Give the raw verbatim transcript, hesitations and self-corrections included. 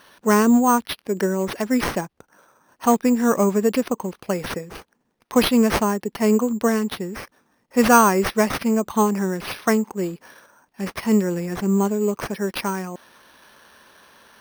Ram watched the girl's every step, helping her over the difficult places, pushing aside the tangled branches, his eyes resting upon her as frankly, as tenderly as a mother looks at her child.